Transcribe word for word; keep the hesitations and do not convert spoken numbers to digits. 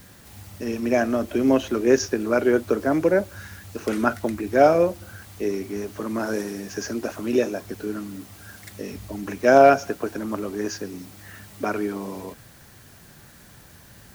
Eh, mirá, no, tuvimos lo que es el barrio Héctor Cámpora, que fue el más complicado, eh, que fueron más de sesenta familias las que estuvieron eh, complicadas. Después tenemos lo que es el barrio